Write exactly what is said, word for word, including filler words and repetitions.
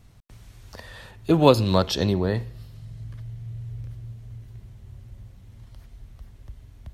It wasn't much, anyway.